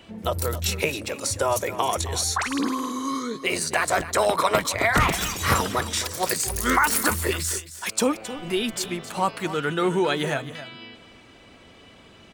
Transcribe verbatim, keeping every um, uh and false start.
The third change of the starving artist. Is that a dog on a chair? How much for this masterpiece? I don't need to be popular to know who I am.